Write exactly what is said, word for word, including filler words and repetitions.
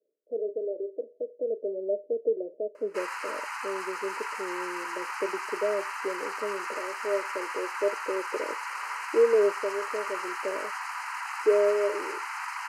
Por escenario perfecto le tomo una foto y la saco y ya está. Eh, yo siento que las películas tienen como un trabajo bastante fuerte detrás y me gusta mucho el resultado. Yo